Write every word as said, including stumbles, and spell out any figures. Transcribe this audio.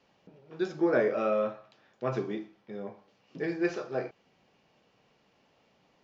Just go like uh once a week, you know. There's there's like